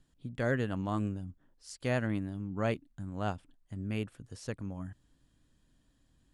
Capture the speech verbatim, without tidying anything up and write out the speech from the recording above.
He darted among them, scattering them right and left, and made for the sycamore.